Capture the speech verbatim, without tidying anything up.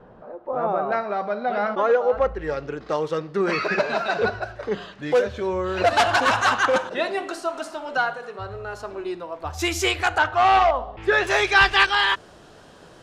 Laban lang, laban lang ha. Kaya ko pa, three hundred thousand to eh. Di ka sure. Yan yung gustong-gusto mo dati, di ba? Nung nasa Molino ka pa. Sisikat ako! Sisikat ako!